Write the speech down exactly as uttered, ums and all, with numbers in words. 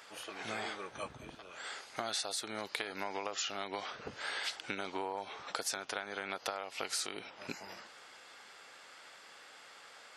Osobito igru kako izgleda? Sasvim je okej, mnogo lepše nego kad se ne trenira i na Taraflexu.